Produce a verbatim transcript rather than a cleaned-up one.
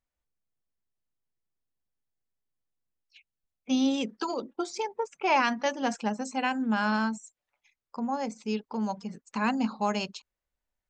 Sí, ¿tú tú sientes que antes las clases eran más, cómo decir, como que estaban mejor hechas?